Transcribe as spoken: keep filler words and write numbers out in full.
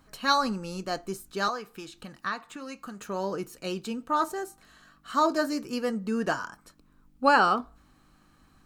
telling me that this jellyfish can actually control its aging process. How does it even do that? Well,